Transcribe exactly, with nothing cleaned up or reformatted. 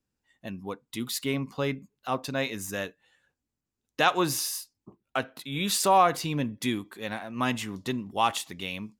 and what Duke's game played out tonight is that that was a, you saw a team in Duke, and mind you, didn't watch the game,